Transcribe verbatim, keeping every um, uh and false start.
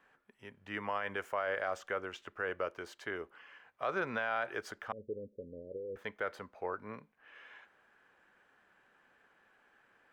Do you mind if I ask others to pray about this too? Other than that, it's a confidential matter. I think that's important.